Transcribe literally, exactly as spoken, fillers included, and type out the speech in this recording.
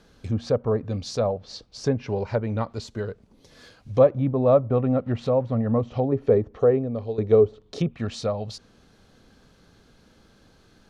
who separate themselves, sensual, having not the Spirit. But ye beloved, building up yourselves on your most holy faith, praying in the Holy Ghost, keep yourselves